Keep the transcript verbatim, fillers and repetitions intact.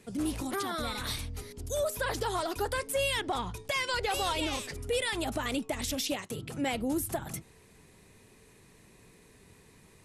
Mikor csap le rá? Úsztasd a halakat a célba! Te vagy a bajnok! Piranha Pánik társas játék. Megúsztad?